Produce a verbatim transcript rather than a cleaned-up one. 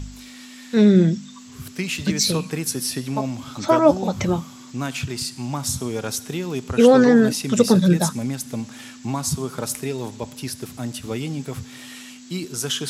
Mm. В тысяча девятьсот тридцать седьмом году начались массовые расстрелы, и прошло ровно семьдесят лет с моментом массовых расстрелов баптистов-антивоенников, и за шестьсот